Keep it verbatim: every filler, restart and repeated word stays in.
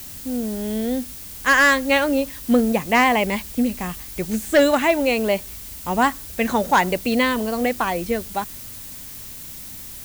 หืมอ่ะงั้นเอางี้มึงอยากได้อะไรไหมที่อเมริกาเดี๋ยวกูซื้อมาให้มึงเองเลยเอาปะเป็นของขวัญเดี๋ยวปีหน้ามึงก็ต้องได้ไปเชื่อกูปะ